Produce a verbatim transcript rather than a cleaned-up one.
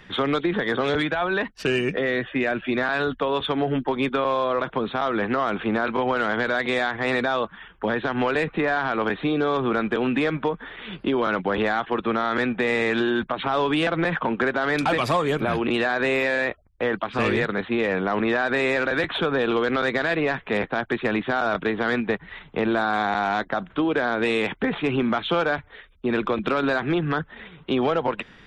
son noticias que son evitables, sí. eh, si al final todos somos un poquito responsables, ¿no? Al final, pues bueno, es verdad que ha generado pues esas molestias a los vecinos durante un tiempo, y bueno, pues ya afortunadamente el pasado viernes, concretamente, ah, el pasado viernes. la unidad de... El pasado sí. viernes, sí, la unidad de Redexo del Gobierno de Canarias, que está especializada precisamente en la captura de especies invasoras y en el control de las mismas, y bueno, porque